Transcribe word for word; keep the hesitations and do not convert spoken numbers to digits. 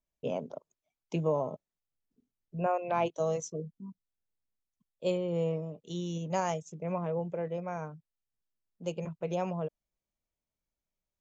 Entiendo. Tipo, no, no hay todo eso. Eh, y nada, y si tenemos algún problema de que nos peleamos, o